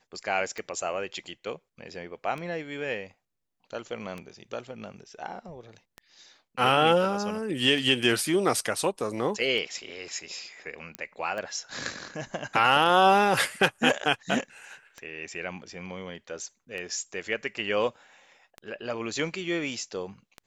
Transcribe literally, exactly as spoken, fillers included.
Pues cada vez que pasaba de chiquito, me decía mi papá, mira, ahí vive tal Fernández y tal Fernández. Ah, órale. Muy bonita la zona. Ah, y, y en sí unas casotas, ¿no? Sí, sí, sí, sí, de un- de cuadras. Ah, Sí, sí, eran sí, muy bonitas. Este, fíjate que yo, la, la evolución que yo he visto